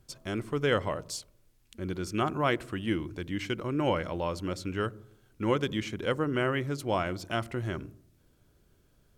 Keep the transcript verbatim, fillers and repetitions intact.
and for their hearts. And it is not right for you that you should annoy Allah's Messenger, nor that you should ever marry his wives after him.